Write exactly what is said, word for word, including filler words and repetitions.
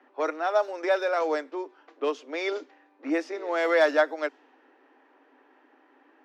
Jornada Mundial de la Juventud dos mil diecinueve allá con el